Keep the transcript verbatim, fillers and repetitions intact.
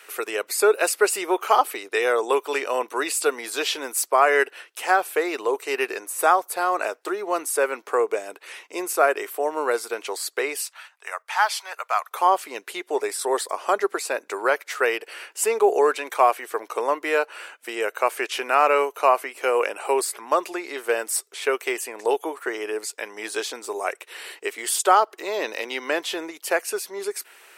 For the episode, Espressivo Coffee. They are a locally owned barista, musician-inspired cafe located in Southtown at three one seven Proband, inside a former residential space. They are passionate about coffee and people. They source one hundred percent direct trade, single-origin coffee from Colombia via Cafecinato Coffee Co. and host monthly events showcasing local creatives and musicians alike. If you stop in and you mention the Texas Music